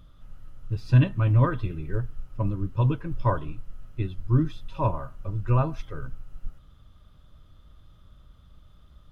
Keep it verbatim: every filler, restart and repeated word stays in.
The Senate Minority Leader from the Republican Party is Bruce Tarr of Gloucester.